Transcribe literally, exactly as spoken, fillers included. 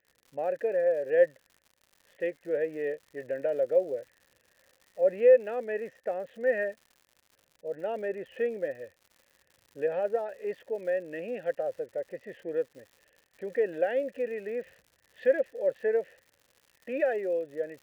marker है, red stick जो है ये ये डंडा लगा हुआ है, और ये ना मेरी स्टांस में है और ना मेरी स्विंग में है, लिहाजा इसको मैं नहीं हटा सकता किसी सूरत में, क्योंकि लाइन की रिलीफ सिर्फ और सिर्फ टी आई ओज़ यानी